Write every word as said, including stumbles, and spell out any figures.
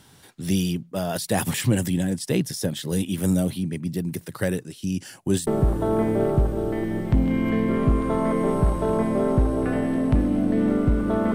the uh, establishment of the United States, essentially, even though he maybe didn't get the credit that he was.